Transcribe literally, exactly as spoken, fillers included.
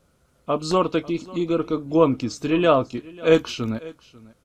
Обзор таких игр как гонки, стрелялки, экшены.